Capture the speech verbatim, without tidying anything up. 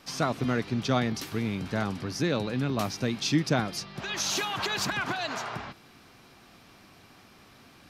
South American giant bringing down Brazil in a last eight shootout. The shock has happened!